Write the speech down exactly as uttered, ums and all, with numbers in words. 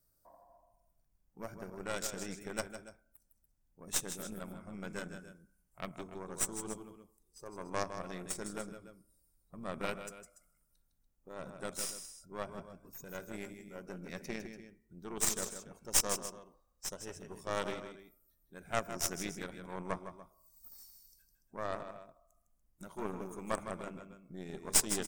وحده لا شريك له، وأشهد أن محمدا عبده ورسوله صلى الله عليه وسلم. أما بعد، فالدرس الواحد والثلاثين بعد المئتين من دروس شرح مختصر صحيح البخاري للحافظ الزبيدي رحمه الله، ونقول لكم مرحبا بوصية